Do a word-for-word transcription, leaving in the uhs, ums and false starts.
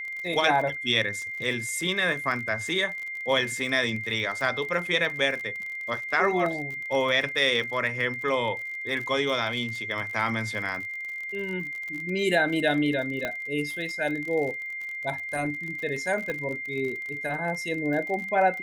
Sí, ¿Cuál claro. prefieres? ¿El cine de fantasía o el cine de intriga? O sea, ¿tú prefieres verte o Star Wars Uh, o verte, por ejemplo, el Código Da Vinci que me estaba mencionando? mm, mira, mira, mira, mira. Eso es algo bastante interesante porque estás haciendo una comparativa